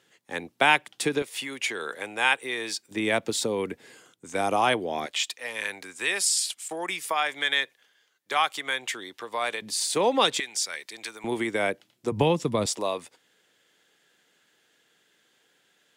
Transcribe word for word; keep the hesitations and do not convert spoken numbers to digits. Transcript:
and Back to the Future, and that is the episode that I watched. And this forty-five minute documentary provided so much insight into the movie that the both of us love.